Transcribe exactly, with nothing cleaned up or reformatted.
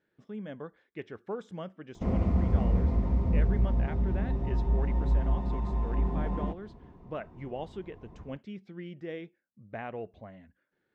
monthly member, get your first month for just twenty-three dollars. Every month after that is forty percent off, so it's thirty-five dollars. But you also get the twenty-three day battle plan.